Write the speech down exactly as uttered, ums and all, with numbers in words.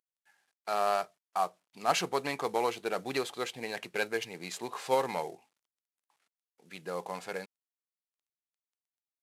A, a našou podmienkou bolo, že teda bude uskutočnený nejaký predbežný výsluch formou videokonferencie.